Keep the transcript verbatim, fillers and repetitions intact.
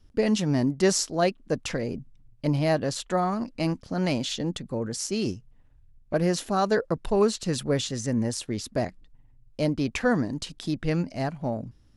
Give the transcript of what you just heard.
Benjamin disliked the trade and had a strong inclination to go to sea, but his father opposed his wishes in this respect and determined to keep him at home.